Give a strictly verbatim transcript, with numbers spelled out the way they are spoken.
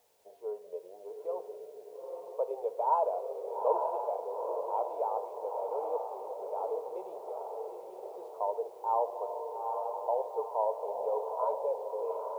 You're admitting you're guilty. But in Nevada, most defendants have the option of entering a plea without admitting guilt. This is called an Alford, also called a no contest plea.